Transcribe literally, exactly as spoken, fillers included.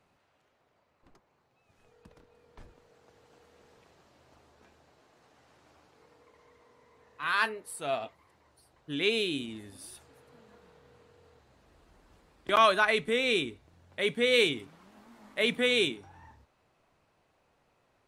Answer, please. Yo, is that A P? A P? A P?